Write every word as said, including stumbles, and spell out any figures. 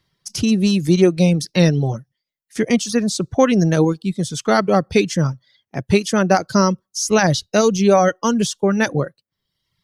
T V, video games, and more. If you're interested in supporting the network, you can subscribe to our Patreon at patreon.com slash LGR underscore network.